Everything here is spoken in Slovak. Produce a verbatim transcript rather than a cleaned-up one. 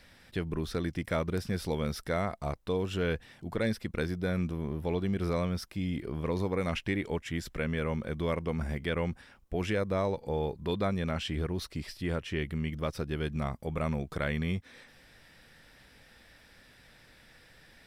v Bruseli týka adresne Slovenska a to, že ukrajinský prezident Volodymyr Zelenský v rozhovore na štyri oči s premiérom Eduardom Hegerom požiadal o dodanie našich ruských stíhačiek mig dvadsaťdeväť na obranu Ukrajiny.